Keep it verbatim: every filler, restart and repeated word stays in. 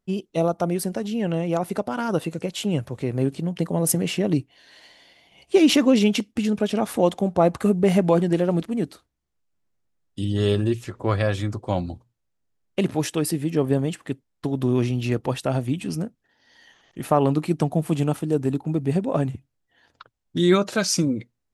e ela tá meio sentadinha, né? E ela fica parada, fica quietinha, porque meio que não tem como ela se mexer ali. E aí chegou gente pedindo pra tirar foto com o pai, porque o bebê reborn dele era muito bonito. E ele ficou reagindo como? Ele postou esse vídeo, obviamente, porque tudo hoje em dia é postar vídeos, né? E falando que estão confundindo a filha dele com o bebê reborn. E outra assim,